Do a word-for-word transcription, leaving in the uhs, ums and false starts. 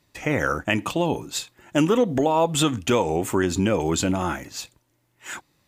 hair, and clothes, and little blobs of dough for his nose and eyes.